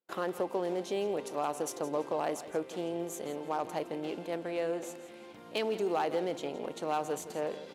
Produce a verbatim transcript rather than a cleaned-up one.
confocal imaging, which allows us to localize proteins in wild-type and mutant embryos. And we do live imaging, which allows us to